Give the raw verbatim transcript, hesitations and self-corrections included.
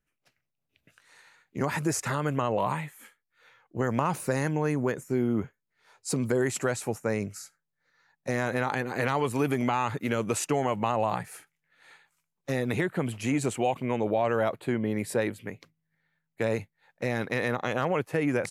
You know, I had this time in my life where my family went through some very stressful things. And, and, I, and, and I was living my, you know, the storm of my life. And here comes Jesus walking on the water out to me, and he saves me. Okay? And, and, and I, I want to tell you that